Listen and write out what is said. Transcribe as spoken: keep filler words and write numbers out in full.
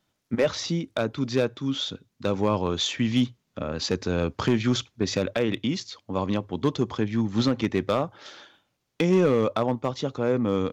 Merci à toutes et à tous d'avoir euh, suivi euh, cette euh, preview spéciale A L East. On va revenir pour d'autres previews, vous inquiétez pas. Et euh, avant de partir quand même, euh,